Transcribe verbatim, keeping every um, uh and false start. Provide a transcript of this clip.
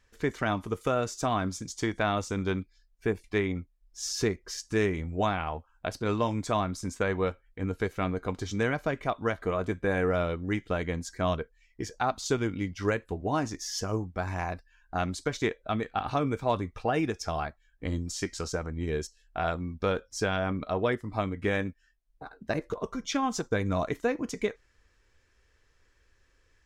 Fifth round for the first time since two thousand fifteen sixteen. Wow. That's been a long time since they were in the fifth round of the competition. Their F A Cup record, I did their uh, replay against Cardiff, is absolutely dreadful. Why is it so bad? Um, especially, at, I mean, at home, they've hardly played a tie in six or seven years. Um, but um, away from home again, they've got a good chance if they not. If they were to get